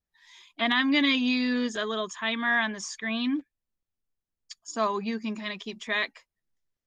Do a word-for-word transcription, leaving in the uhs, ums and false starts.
And I'm going to use a little timer on the screen so you can kind of keep track